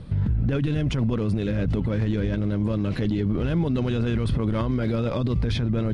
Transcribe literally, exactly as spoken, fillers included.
De ugye nem csak borozni lehet Tokaj-hegy alján, hanem vannak egyéb. Nem mondom, hogy az egy rossz program, meg adott esetben, hogy